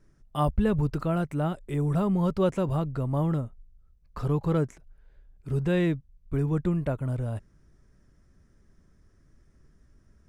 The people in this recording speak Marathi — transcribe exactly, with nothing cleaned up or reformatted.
आपल्या भूतकाळातला एवढा महत्त्वाचा भाग गमावणं खरोखरच हृदय पिळवटून टाकणारं आहे.